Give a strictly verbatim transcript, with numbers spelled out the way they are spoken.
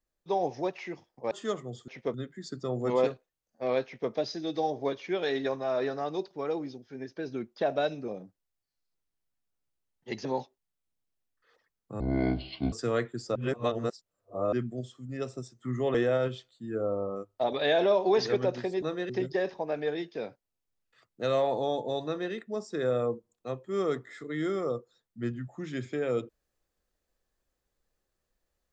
dedans en voiture. Ouais. Voiture, je m'en souviens plus que c'était en voiture. Ouais. ouais, tu peux passer dedans en voiture et il y en a, il y en a un autre voilà, où ils ont fait une espèce de cabane. De... Exactement. Ah, c'est vrai que ça a des bons souvenirs, ça c'est toujours les voyages qui... Euh... Ah bah, et alors, où est-ce que tu as traîné tes guêtres en Amérique? Alors, en, en Amérique, moi, c'est euh, un peu euh, curieux, mais du coup, j'ai fait... Euh,